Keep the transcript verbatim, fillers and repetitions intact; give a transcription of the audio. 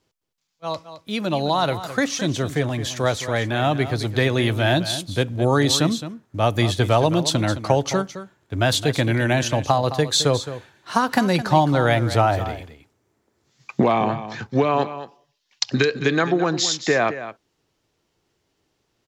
Well, even a lot of Christians are feeling stressed right now because of daily events, a bit worrisome about these developments in our culture, domestic and international politics. So how can they calm their anxiety? Wow. Well, the, the number one step